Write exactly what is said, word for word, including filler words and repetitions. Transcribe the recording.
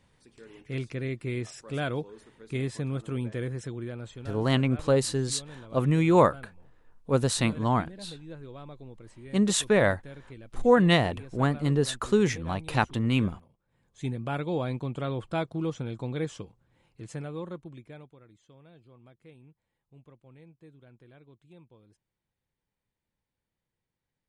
Él cree que es claro que es en nuestro interés de seguridad nacional. To the landing places of New York or the Saint Lawrence. In despair, poor Ned went into seclusion like Captain Nemo. Sin embargo, ha encontrado obstáculos en el Congreso. El senador republicano por Arizona, John McCain, un proponente durante largo tiempo del